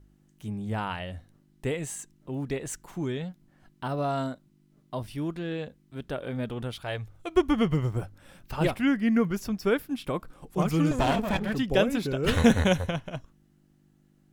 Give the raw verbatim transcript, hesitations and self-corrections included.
Genial. Der ist, oh, der ist cool, aber auf Jodel wird da irgendwer drunter schreiben, Fahrstühle ja. gehen nur bis zum zwölften Stock und so eine Bahn fährt durch die ganze Stadt.